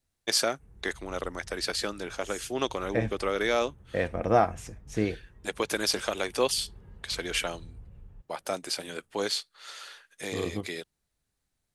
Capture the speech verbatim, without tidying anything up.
esa, que es como una remasterización del Half-Life uno con algún Es, que otro agregado. es verdad, sí. Sí. Después tenés el Half-Life dos, que salió ya un- bastantes años después, eh, Ujú. que